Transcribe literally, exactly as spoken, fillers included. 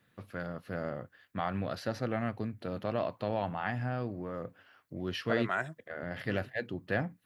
في في مع المؤسسة اللي أنا كنت طالع أتطوع معاها و... فرق وشوية معاها. آه، مم. خلافات وبتاع.